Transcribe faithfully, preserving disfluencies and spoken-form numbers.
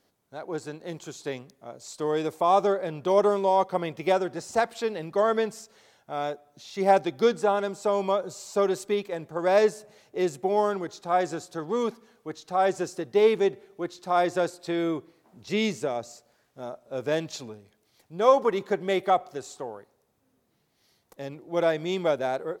That was an interesting uh, story. The father and daughter-in-law coming together, deception in garments. Uh, she had the goods on him, so, much, so to speak, and Perez is born, which ties us to Ruth, which ties us to David, which ties us to Jesus uh, eventually. Nobody could make up this story. And what I mean by that, or